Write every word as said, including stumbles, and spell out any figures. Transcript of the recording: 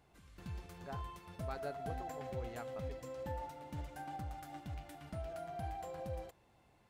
Enggak, badan gue tuh memboyak tapi